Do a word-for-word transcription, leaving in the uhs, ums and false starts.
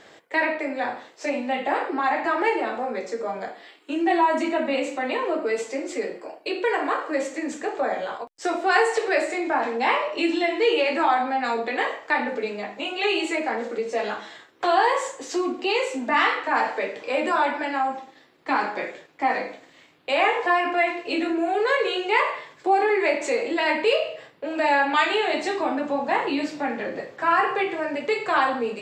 கரெக்ட்டுங்களா? ஸோ இந்த டேர்ம் மறக்காமல் ஞாபகம் வச்சுக்கோங்க. இந்த லாஜிக்கை பேஸ் பண்ணி உங்கள் கொஸ்டின்ஸ் இருக்கும். இப்போ நம்ம கொஸ்டின்ஸ்க்கு போயிடலாம். ஸோ ஃபர்ஸ்ட் கொஸ்டின் பாருங்க, இதுலேருந்து ஏதோ ஆட் மேன் அவுட்டுன்னு கண்டுபிடிங்க. நீங்களே ஈஸியாக கண்டுபிடிச்சிடலாம். Purse, suitcase, back, carpet. ஏதோ odd man out? Carpet. Correct. ஏர், கார்பெட் இது மூணும் நீங்கள் பொருள் வச்சு இல்லாட்டி உங்கள் மணியை வச்சு கொண்டு போக யூஸ் பண்ணுறது. கார்பெட் வந்துட்டு கால் மீதி.